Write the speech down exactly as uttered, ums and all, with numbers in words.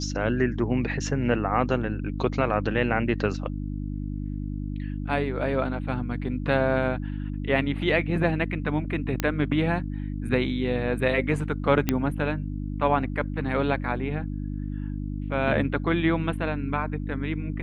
بس اقلل الدهون بحيث ان العضل الكتله العضليه اللي عندي تظهر. ايوه ايوه انا فاهمك. انت يعني في اجهزه هناك انت ممكن تهتم بيها، زي زي اجهزه الكارديو مثلا، طبعا الكابتن هيقول لك عليها. مم. فانت كل يوم مثلا بعد التمرين ممكن